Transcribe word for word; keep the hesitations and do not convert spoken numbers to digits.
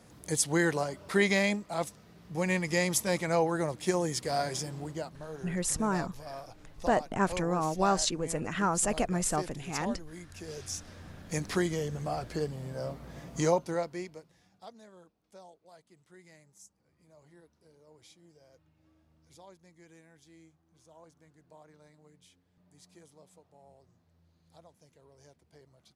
It's weird, like pregame, I've went into games thinking, oh, we're going to kill these guys, and we got murdered. And her smile. And uh, but after oh, all, while she was in the house, I kept myself in hand. It's hard to read kids in pregame, in my opinion, you know. You hope they're upbeat, but I've never felt like in pregames, you know, here at, at O S U that there's always been good energy. There's always been good body language. These kids love football. And I don't think I really have to pay much